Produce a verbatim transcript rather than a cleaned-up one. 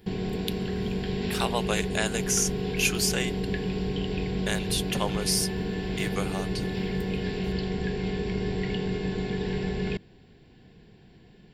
Cover by Alex Chusade and Thomas Eberhardt.